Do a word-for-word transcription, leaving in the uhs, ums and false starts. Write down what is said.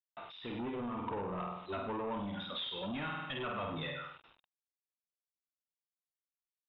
Seguirono ancora la Polonia-Sassonia e la Baviera.